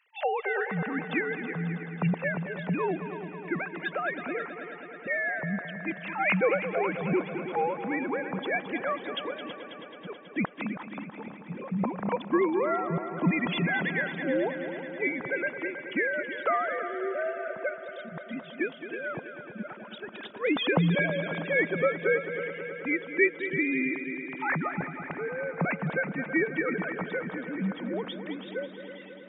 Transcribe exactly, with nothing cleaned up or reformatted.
It's